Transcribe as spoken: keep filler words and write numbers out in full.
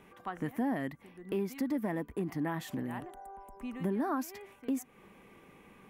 The third is to develop internationally. The last is